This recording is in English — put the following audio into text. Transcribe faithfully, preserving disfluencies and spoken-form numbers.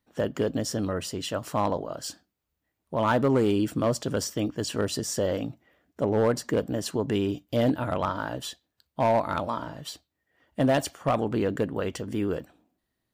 that goodness and mercy shall follow us. Well, I believe most of us think this verse is saying the Lord's goodness will be in our lives, all our lives. And that's probably a good way to view it.